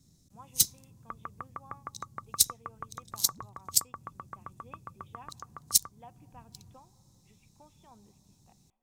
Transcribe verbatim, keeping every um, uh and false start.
Moi, je sais, quand j'ai besoin d'extérioriser par rapport à un fait qui m'est arrivé, déjà, la plupart du temps, je suis consciente de ce qui se passe.